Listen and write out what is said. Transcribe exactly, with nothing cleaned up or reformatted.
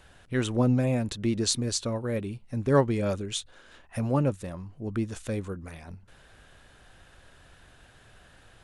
Here's one man to be dismissed already, and there will be others, and one of them will be the favored man.